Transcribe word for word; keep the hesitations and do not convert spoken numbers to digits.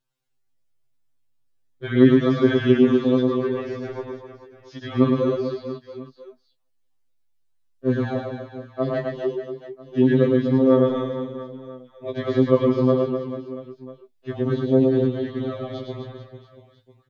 Tiene la misma motivación para personal que por eso